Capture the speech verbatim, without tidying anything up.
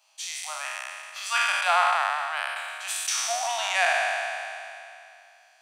She's living. She's like the doctor, man. Just totally at.